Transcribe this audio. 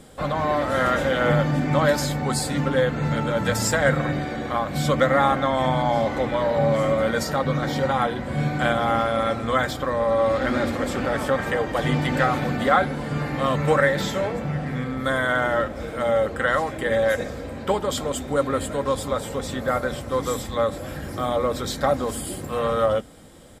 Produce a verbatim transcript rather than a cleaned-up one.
No, eh, eh, no es posible de ser uh, soberano como el Estado Nacional uh, nuestro, en nuestra situación geopolítica mundial. Uh, por eso mm, uh, creo que todos los pueblos, todas las sociedades, todos los, uh, los estados uh,